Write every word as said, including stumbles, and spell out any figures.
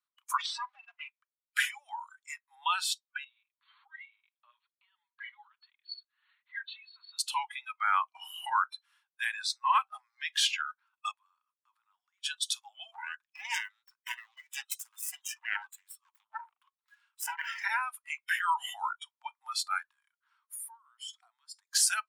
For something to be pure, it must be free of impurities. Here Jesus is talking about a heart that is not a mixture of, of an allegiance to the Lord and an allegiance to the sensualities of the world. So to have a pure heart, what must I do? First, I must accept